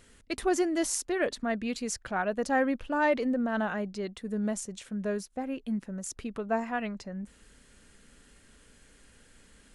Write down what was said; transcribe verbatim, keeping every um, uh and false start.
It was in this spirit, my beauteous Clara, that I replied in the manner I did to the message from those very infamous people, the Harringtons.